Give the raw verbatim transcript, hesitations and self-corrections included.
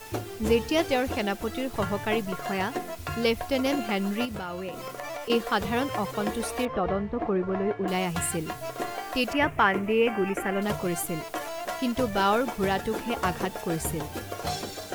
যেতিয়া তেওঁৰ সেনাপতিৰ সহকাৰী বিষয়া লেফটেনেণ্ট হেনৰী বাউৱে এই সাধাৰণ অসন্তুষ্টিৰ তদন্ত কৰিবলৈ ওলাই আহিছিল, তেতিয়া পাণ্ডেয়ে গুলীচালনা কৰিছিল, কিন্তু বাউৰ ঘোঁৰাটোকহে আঘাত কৰিছিল।